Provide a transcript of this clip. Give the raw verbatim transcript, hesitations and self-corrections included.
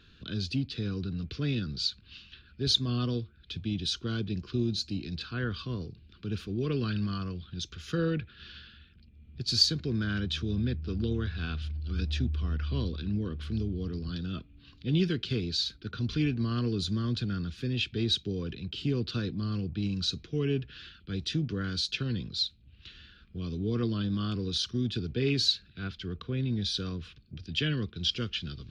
as detailed in the plans. This model to be described includes the entire hull, but if a waterline model is preferred, it's a simple matter to omit the lower half of the two-part hull and work from the waterline up. In either case, the completed model is mounted on a finished baseboard and keel-type model being supported by two brass turnings, while the waterline model is screwed to the base after acquainting yourself with the general construction of the